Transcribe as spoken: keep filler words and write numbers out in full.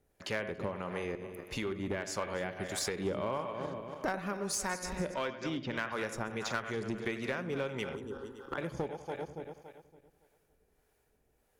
کرده کارنامه پی او دی در سالهای اخیر تو سری آ در همون سطح عادی که نهایت سهمیه چمپیونز لیگ بگیرن میلان میمونه. ولی خب